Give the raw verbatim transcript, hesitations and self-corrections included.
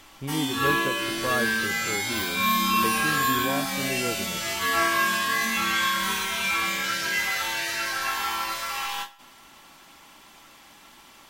He knew that no such surprise could occur here, but they seemed to be lost in the wilderness.